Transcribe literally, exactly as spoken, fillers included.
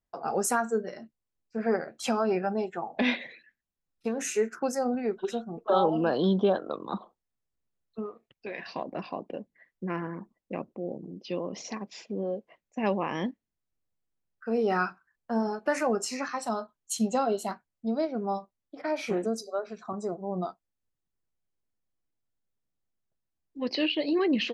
好了，我下次得就是挑一个那种平时出镜率不是很高冷门一点的吗？嗯，对，好的好的，那要不我们就下次再玩？可以啊。呃，但是我其实还想请教一下，你为什么一开始就觉得是长颈鹿呢？我就是因为你说